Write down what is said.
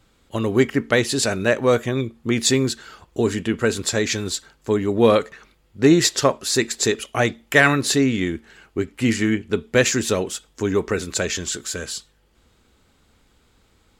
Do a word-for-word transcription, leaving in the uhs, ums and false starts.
on a weekly basis and networking meetings, or if you do presentations for your work, these top six tips, I guarantee you, will give you the best results for your presentation success.